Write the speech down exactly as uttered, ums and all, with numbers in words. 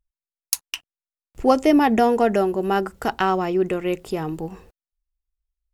Puothe madongo dongo mag kahawa yudore Kiambu.